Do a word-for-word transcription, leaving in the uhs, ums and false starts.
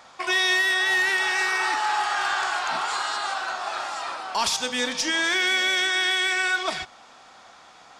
Açtı bir gül